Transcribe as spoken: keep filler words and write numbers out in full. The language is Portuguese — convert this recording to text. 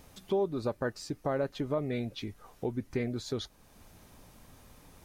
todos a participar ativamente, obtendo seus